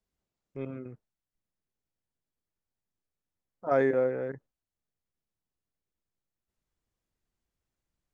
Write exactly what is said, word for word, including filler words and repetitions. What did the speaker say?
امم. ايوه ايوه ايوه.